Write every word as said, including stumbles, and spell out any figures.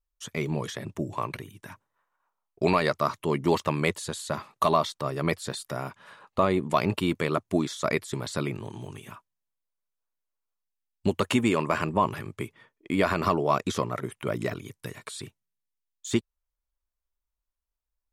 ei moiseen puuhaan riitä. Unaja tahtoo juosta metsässä, kalastaa ja metsästää, tai vain kiipeillä puissa etsimässä linnunmunia. Mutta Kivi on vähän vanhempi, ja hän haluaa isona ryhtyä jäljittäjäksi. Siksi